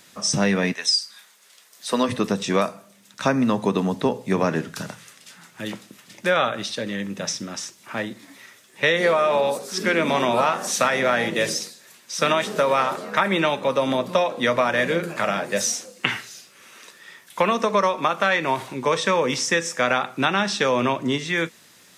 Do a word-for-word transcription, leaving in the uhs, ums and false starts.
幸いです。その人たちは神の子供と呼ばれるから。はい、では一緒に読み出します。はい、平和を作る者は幸いです。その人は神の子供と呼ばれるからです。このところマタイのご章いっ節からなな章のにじゅう